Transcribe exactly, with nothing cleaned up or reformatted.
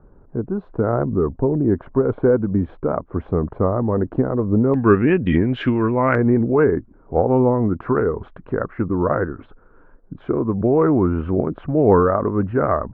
At this time, the Pony Express had to be stopped for some time on account of the number of Indians who were lying in wait all along the trails to capture the riders. And so the boy was once more out of a job.